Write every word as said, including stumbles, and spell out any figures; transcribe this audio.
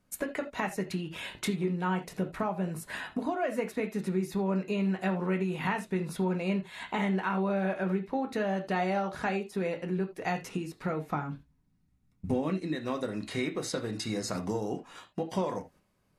the capacity to unite the province. Mokgoro is expected to be sworn in, already has been sworn in, and our reporter Dael Khaitswe looked at his profile. Born in the Northern Cape seventy years ago, Mokgoro